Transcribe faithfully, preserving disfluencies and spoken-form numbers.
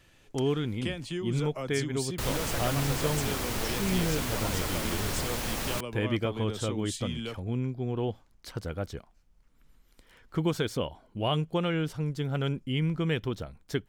어른이 인목 대비로부터 반정 승인을 받아내기 위해 대비가 거처하고 있던 경운궁으로 찾아가죠. 그곳에서 왕권을 상징하는 임금의 도장, 즉